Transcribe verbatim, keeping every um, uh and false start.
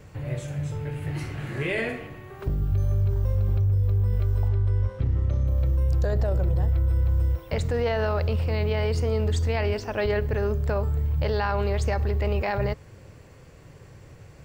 Eso es, perfecto. Muy bien. ¿Dónde tengo que mirar? He estudiado Ingeniería de Diseño Industrial y Desarrollo del Producto en la Universidad Politécnica de Valencia.